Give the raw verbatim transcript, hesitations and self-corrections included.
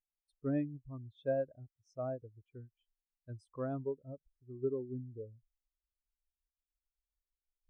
sprang upon the shed at the side of the church, and scrambled up to the little window.